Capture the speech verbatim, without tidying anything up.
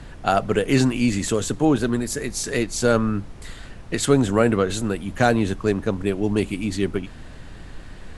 uh, but it isn't easy. So I suppose, I mean, it's it's it's um, it swings and roundabouts, isn't it? You can use a claim company; it will make it easier, but